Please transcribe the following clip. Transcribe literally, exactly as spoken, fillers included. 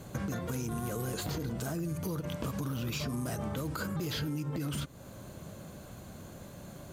по имени Лестер Давинпорт по прозвищу Мэд Дог, бешеный пес,